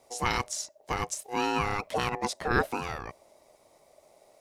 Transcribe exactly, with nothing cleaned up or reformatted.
That's, that's the uh, cannabis curfew.